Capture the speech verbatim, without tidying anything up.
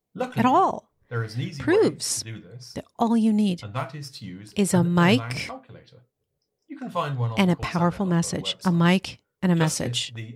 Luckily, at all. There is an easy proves way to do this, that all you need and that is, to use is a mic you can find one on and a powerful message. A mic and a Just message.